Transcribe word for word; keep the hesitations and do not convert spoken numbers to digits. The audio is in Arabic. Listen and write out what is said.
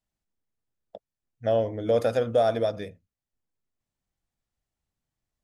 اه، اللي هو تعتمد بقى عليه بعدين.